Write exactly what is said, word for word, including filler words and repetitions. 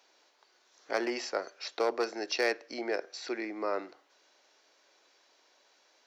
алиса что обозначает имя сулейман